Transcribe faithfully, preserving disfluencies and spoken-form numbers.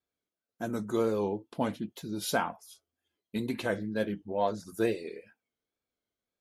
and the girl pointed to the south, indicating that it was there.